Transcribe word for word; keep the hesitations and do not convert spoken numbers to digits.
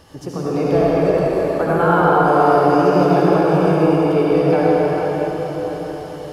வச்சு கொஞ்சம் லேட்டாக இருக்குது. பட் ஆனால்